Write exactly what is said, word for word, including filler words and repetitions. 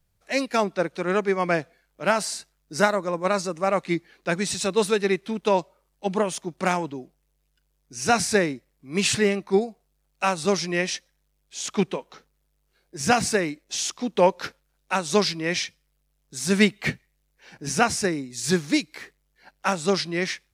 encounter, ktorý robíme raz za rok alebo raz za dva roky, tak by ste sa dozvedeli túto obrovskú pravdu. Zasej myšlienku a zožneš skutok. Zasej skutok a zožneš zvyk. Zasej zvyk a zožneš